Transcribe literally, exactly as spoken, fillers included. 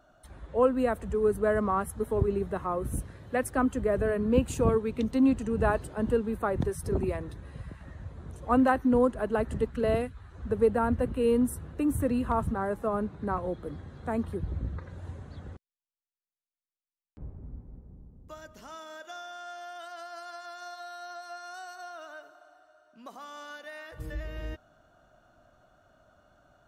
All we have to do is wear a mask before we leave the house. Let's come together and make sure we continue to do that until we fight this till the end. On that note, I'd like to declare the Vedanta Cairns Pink City Half Marathon now open. Thank you.